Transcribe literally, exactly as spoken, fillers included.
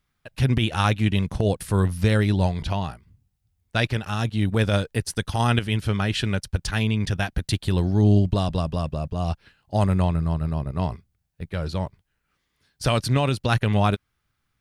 can be argued in court for a very long time. They can argue whether it's the kind of information that's pertaining to that particular rule, blah, blah, blah, blah, blah, on and on and on and on and on. It goes on. So it's not as black and white.